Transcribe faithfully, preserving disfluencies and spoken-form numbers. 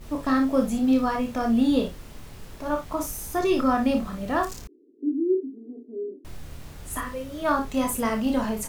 त्यो कामको जिम्मेवारी त लिए, तर कसरी गर्ने भनेर साह्रै अत्यास लागिरहेछ।